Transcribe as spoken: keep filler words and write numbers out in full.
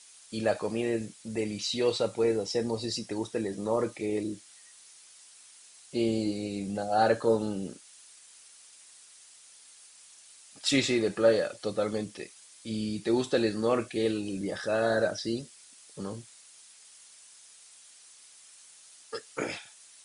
y la comida es deliciosa, puedes hacer, no sé si te gusta el snorkel, y nadar con... Sí, sí, de playa, totalmente. ¿Y te gusta el snorkel, viajar así, o no?